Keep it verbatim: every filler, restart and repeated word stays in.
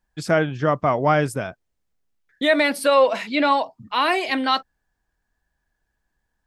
decided to drop out. Why is that? Yeah, man. So, you know, I am not